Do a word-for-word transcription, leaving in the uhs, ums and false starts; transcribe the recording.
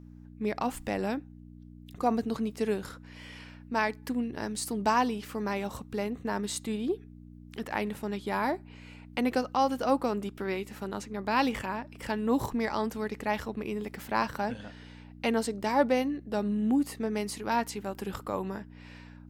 meer afbellen, kwam het nog niet terug. Maar toen um, stond Bali voor mij al gepland na mijn studie, het einde van het jaar. En ik had altijd ook al een dieper weten van, als ik naar Bali ga, ik ga nog meer antwoorden krijgen op mijn innerlijke vragen. Ja. En als ik daar ben, dan moet mijn menstruatie wel terugkomen.